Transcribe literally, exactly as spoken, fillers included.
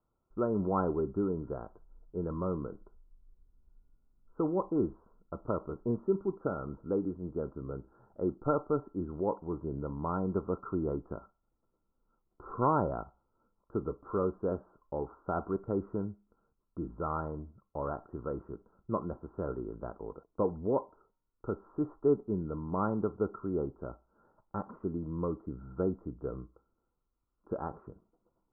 Explain why we're doing that in a moment. So what is a purpose? In simple terms, ladies and gentlemen, a purpose is what was in the mind of a creator prior to the process of fabrication, design, or activation. Not necessarily in that order, but what persisted in the mind of the creator actually motivated them to action.